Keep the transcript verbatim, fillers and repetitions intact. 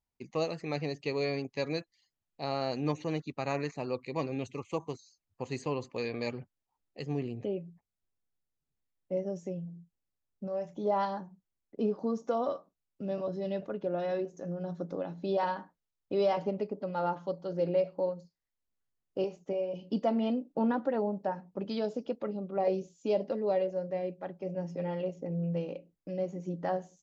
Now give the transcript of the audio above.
y todas las imágenes que veo en internet ah, no son equiparables a lo que, bueno, nuestros ojos por sí solos pueden verlo. Es muy lindo. Sí, eso sí. No es que ya, y justo me emocioné porque lo había visto en una fotografía y veía gente que tomaba fotos de lejos. Este, y también una pregunta, porque yo sé que, por ejemplo, hay ciertos lugares donde hay parques nacionales en donde necesitas